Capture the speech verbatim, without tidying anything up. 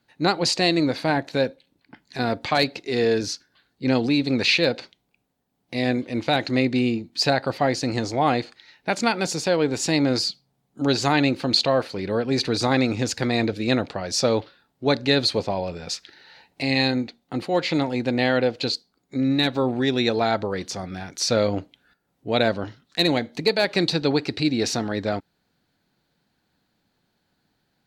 Notwithstanding the fact that uh, Pike is, you know, leaving the ship and, in fact, maybe sacrificing his life, that's not necessarily the same as resigning from Starfleet, or at least resigning his command of the Enterprise. So what gives with all of this? And unfortunately, the narrative just never really elaborates on that. So whatever. Anyway, to get back into the Wikipedia summary, though.